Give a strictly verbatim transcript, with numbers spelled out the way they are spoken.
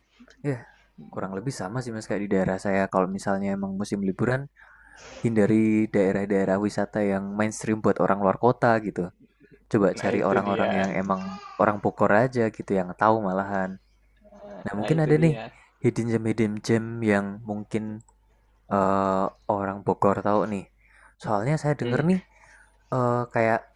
Ya, kurang lebih sama sih Mas kayak di daerah saya. Kalau misalnya emang musim liburan, hindari daerah-daerah wisata yang mainstream buat orang luar kota gitu. Coba Nah cari itu orang-orang dia. yang emang orang Bogor aja gitu yang tahu malahan. Nah, Nah mungkin itu ada nih dia. hidden gem hidden gem yang mungkin eh, orang Bogor tahu nih. Soalnya saya denger Hmm. nih eh, kayak